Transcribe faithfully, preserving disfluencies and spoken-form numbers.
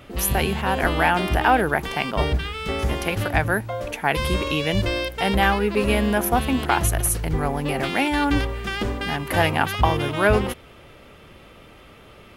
that you had around the outer rectangle. It's going to take forever. Try to keep it even. And now we begin the fluffing process and rolling it around. I'm cutting off all the rogue